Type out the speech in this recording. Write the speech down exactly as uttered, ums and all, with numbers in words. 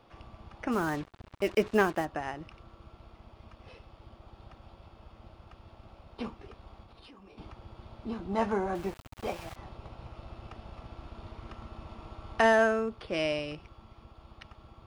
Come on. It, it's not that bad. Stupid human. You'll never understand. Okay.